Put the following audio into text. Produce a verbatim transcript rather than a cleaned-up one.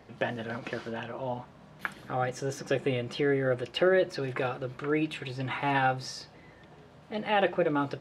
bend it. I don't care for that at all. Alright, so this looks like the interior of the turret. So we've got the breech, which is in halves. An adequate amount of